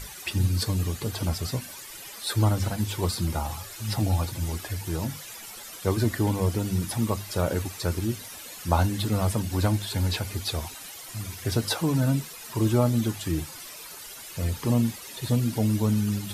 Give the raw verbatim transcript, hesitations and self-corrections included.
빈손으로 떨쳐나서서 수많은 사람이 죽었습니다. 성공하지도 못했고요. 여기서 교훈을 얻은 선각자, 애국자들이 만주로 나서 무장투쟁을 시작했죠. 그래서 처음에는 부르주아 민족주의 또는 조선봉건